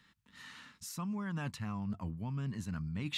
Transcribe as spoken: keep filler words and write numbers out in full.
Somewhere in that town, a woman is in a makeshift